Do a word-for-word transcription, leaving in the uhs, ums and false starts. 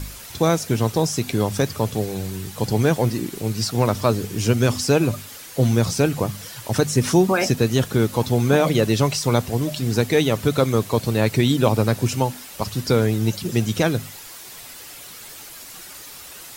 Toi, ce que j'entends, c'est que en fait, quand on quand on meurt, on dit on dit souvent la phrase « je meurs seul », on meurt seul, quoi. En fait, c'est faux. Ouais. C'est-à-dire que quand on meurt, il y a des gens qui sont là pour nous, qui nous accueillent, un peu comme quand on est accueilli lors d'un accouchement par toute une équipe médicale.